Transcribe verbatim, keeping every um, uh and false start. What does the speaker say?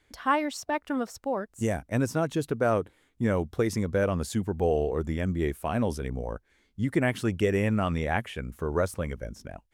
entire spectrum of sports. Yeah, and it's not just about, you know, placing a bet on the Super Bowl or the N B A Finals anymore. You can actually get in on the action for wrestling events now.